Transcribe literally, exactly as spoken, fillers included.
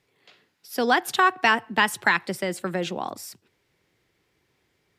So let's talk about best practices for visuals.